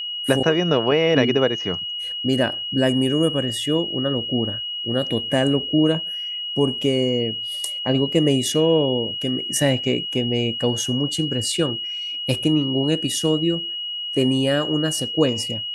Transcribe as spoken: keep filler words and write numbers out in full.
La Fue- estás viendo buena, ¿qué te sí. pareció? Mira, Black Mirror me pareció una locura, una total locura, porque algo que me hizo, que me- ¿sabes? Que, que me causó mucha impresión es que ningún episodio tenía una secuencia.